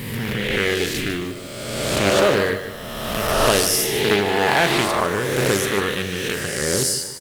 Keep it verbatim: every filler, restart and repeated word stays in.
compared to each other, because they were actually harder because they were in different eras.